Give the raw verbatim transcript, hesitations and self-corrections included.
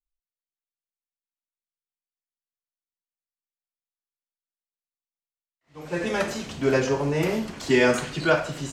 Donc la thématique de la journée, qui est un petit peu artificielle,